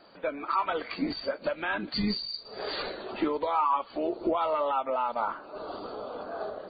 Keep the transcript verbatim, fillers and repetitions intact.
dan amalkiisa dhammaantiis yudaacafu wala lablaba